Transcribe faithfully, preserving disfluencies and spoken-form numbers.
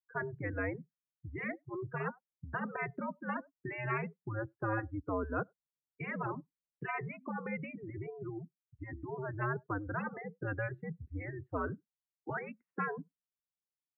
खन के लाइन जे हुनका द मेट्रो प्लस प्लेराइट पुरस्कार जीतौलक एवं ट्रेजिकॉमेडी लिविंग रूम जे दू हजार पंद्रह में प्रदर्शित भेल छल ओहि संग